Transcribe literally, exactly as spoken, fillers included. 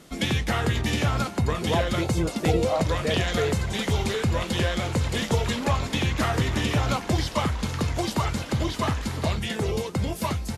The Caribbean, run the island. What you think of the dead space? We go in, run the island. We go in, run the Caribbean. Push back, push back, push back. On the road, move fast.